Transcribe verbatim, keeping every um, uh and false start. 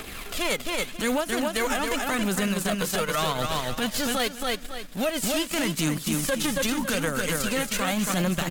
Kid, kid. There wasn't. There wasn't there, I don't think Fred was in this episode at all. But it's just like, like, what is he gonna do? He's such a do-gooder. Is he gonna try and send him back